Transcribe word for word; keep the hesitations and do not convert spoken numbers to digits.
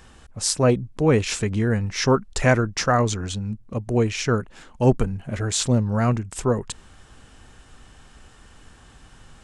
A slight boyish figure in short tattered trousers and a boy's shirt, open at her slim rounded throat.